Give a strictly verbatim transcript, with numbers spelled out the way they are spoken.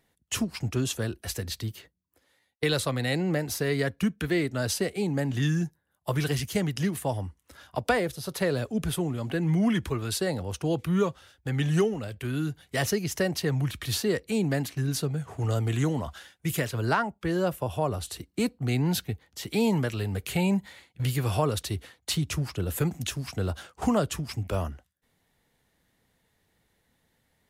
Tusind dødsfald af statistik. Eller som en anden mand sagde, jeg er dybt bevæget, når jeg ser en mand lide, og vil risikere mit liv for ham. Og bagefter så taler jeg upersonligt om den mulige pulverisering af vores store byer med millioner af døde. Jeg er altså ikke i stand til at multiplicere en mands lidelser med hundrede millioner. Vi kan altså være langt bedre forholde os til et menneske, til en Madeleine McCann. Vi kan forholde os til ti tusind eller femten tusind eller hundrede tusind børn.